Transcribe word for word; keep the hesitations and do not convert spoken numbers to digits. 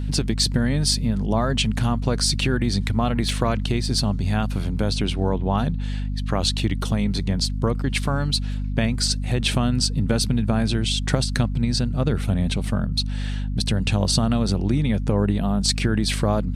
of experience in large and complex securities and commodities fraud cases on behalf of investors worldwide. He's prosecuted claims against brokerage firms, banks, hedge funds, investment advisors, trust companies, and other financial firms. Mister Intellisano is a leading authority on securities fraud